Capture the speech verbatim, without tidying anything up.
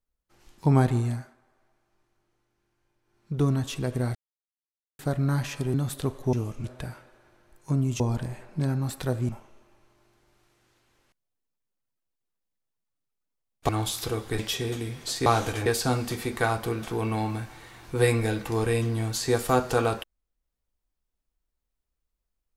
O Maria, donaci la grazia di far nascere il nostro cuore, ogni cuore nella nostra vita. Padre nostro che nei cieli, sia Padre, sia santificato il tuo nome, venga il tuo regno, sia fatta la tua